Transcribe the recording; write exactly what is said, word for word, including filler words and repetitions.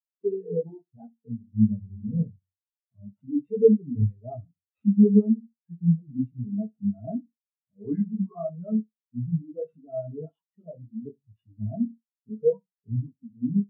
실제로 대학생 전문가들은 지금 최대한 문제가 지금은 최대한 이십이 났지만 월급으로 하면 이십일과 시간을 합쳐가지고 두 시간, 그래서 월급 기준이